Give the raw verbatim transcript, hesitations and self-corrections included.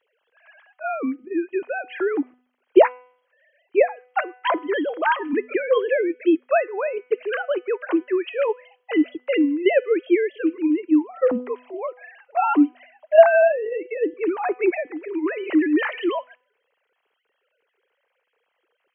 Is that true? Yeah. Yeah. Um, there's a lot of material to repeat, by the way. It's not like you'll come to a show and, and never hear something that you heard before. Um, uh, you know, I think I could do way international.